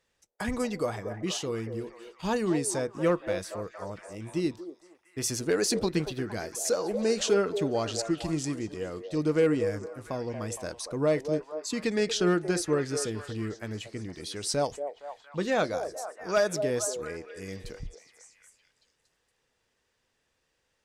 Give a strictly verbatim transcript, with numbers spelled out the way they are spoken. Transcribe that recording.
I'm going to go ahead and be showing you how you reset your password on Indeed. This is a very simple thing to do, guys, so make sure to watch this quick and easy video till the very end and follow my steps correctly, so you can make sure this works the same for you and that you can do this yourself. But yeah, guys, let's get straight into it.